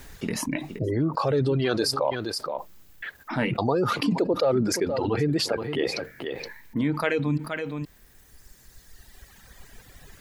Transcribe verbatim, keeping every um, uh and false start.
いいですね。ニューカレドニアですか。はい。名前は聞いたことあるんですけど、どの辺でしたっけ？ニューカレドニア。